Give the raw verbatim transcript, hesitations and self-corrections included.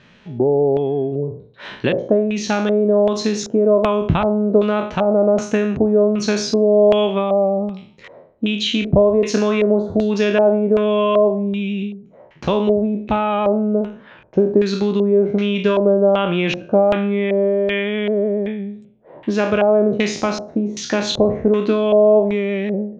bo lecz tej samej nocy skierował Pan do Natana następujące słowa. Idź i powiedz mojemu słudze Dawidowi, to mówi Pan, czy Ty zbudujesz mi dom na mieszkanie? Zabrałem Cię z pastwiska spośród owiec,